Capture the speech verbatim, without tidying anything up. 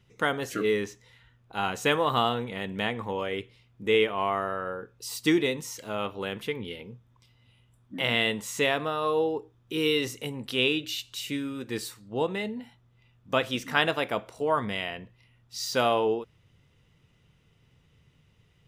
premise True. is uh, Sammo Hung and Mang Hoi, they are students of Lam Ching-ying. Mm-hmm. And Sammo is engaged to this woman, but he's kind of like a poor man. So